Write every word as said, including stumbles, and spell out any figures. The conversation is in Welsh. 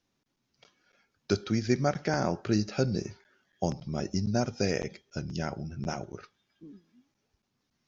Dydw i ddim ar gael pryd hynny, ond mae un ar ddeg yn iawn nawr.